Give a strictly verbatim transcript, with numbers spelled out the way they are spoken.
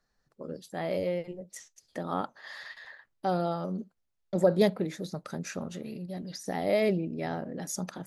pour le Sahel, et cetera. Euh, on voit bien que les choses sont en train de changer. Il y a le Sahel, il y a la Centrafrique.